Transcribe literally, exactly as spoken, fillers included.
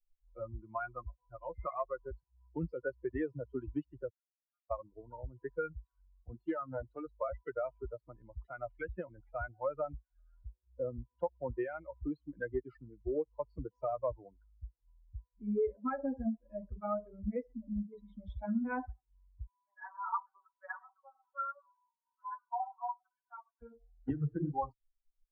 ähm, gemeinsam herausgearbeitet. Uns als S P D ist natürlich wichtig, dass wir einen Wohnraum entwickeln. Und hier haben wir ein tolles Beispiel dafür, dass man eben auf kleiner Fläche und in kleinen Häusern ähm, top modern, auf höchstem energetischen Niveau, trotzdem bezahlbar wohnt. Die Häuser sind äh, gebaut im höchsten energetischen Standard. In einer absoluten Wärmepumpe, Hier befinden wir uns